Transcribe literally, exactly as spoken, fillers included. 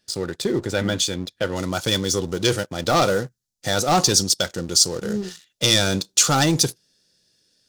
disorder too, because I mentioned everyone in my family is a little bit different. My daughter has autism spectrum disorder, mm. and trying to